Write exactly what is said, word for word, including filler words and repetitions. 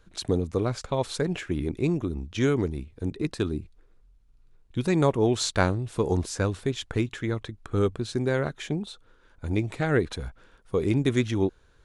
statesmen of the last half-century in England, Germany, and Italy? Do they not all stand for unselfish, patriotic purpose in their actions, and in character for individual